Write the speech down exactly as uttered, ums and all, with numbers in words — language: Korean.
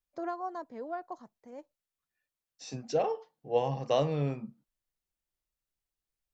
또라거나 배우 할 것 같아. 진짜? 와 나는